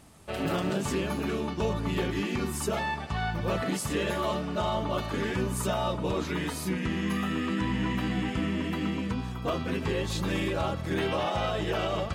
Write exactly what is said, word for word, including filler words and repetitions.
Нам на землю Бог явился, во Христе Он нам открылся, Божий Сын. Под предвечный открывая